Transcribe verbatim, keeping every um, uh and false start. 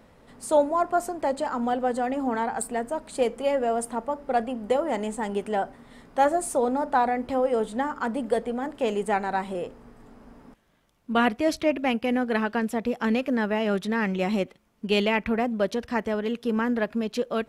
सोमवारपासून त्याची अंमलबजावणी होणार असल्याचं क्षेत्रीय व्यवस्थापक प्रदीप देव यांनी सांगितलं। तसंच सोनं तारण ठेव योजना अधिक गतिमान केली जाणार आहे। भारतीय स्टेट बँकेनं ग्राहकांसाठी अनेक नव्या योजना आणल्या आहेत। गेल्या आठवड्यात बचत खात्यावरील किमान रकमेची अट